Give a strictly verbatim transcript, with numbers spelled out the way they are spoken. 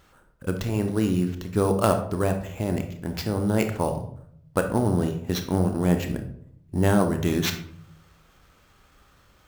obtained leave to go up the Rappahannock until nightfall, but only his own regiment, now reduced